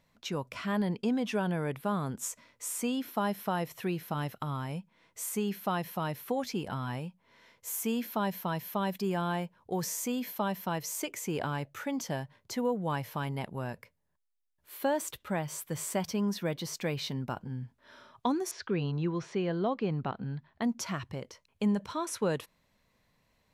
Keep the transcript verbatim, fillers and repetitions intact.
Your Canon ImageRunner Advance C five five three five I, C five five four zero I, C five five five D I or C five five six E I printer to a Wi-Fi network. First press the Settings Registration button. On the screen you will see a Login button and tap it. In the password